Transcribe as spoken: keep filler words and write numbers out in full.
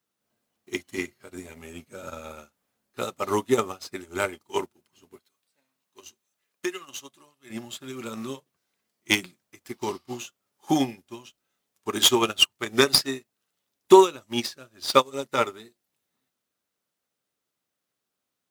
este Jardín América, cada parroquia va a celebrar el Corpus, por supuesto. Pero nosotros venimos celebrando el, este Corpus juntos, por eso van a suspenderse todas las misas del sábado a la tarde